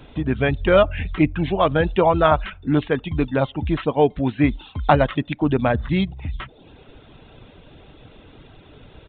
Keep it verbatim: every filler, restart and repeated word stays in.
de vingt heures et toujours à vingt heures, on a le Celtic de Glasgow qui sera opposé à l'Atlético de Madrid.